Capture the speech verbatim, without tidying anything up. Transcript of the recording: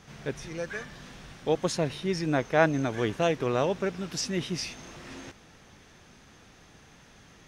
Έτσι. Τι λέτε? Όπως αρχίζει να κάνει, να βοηθάει το λαό, πρέπει να το συνεχίσει.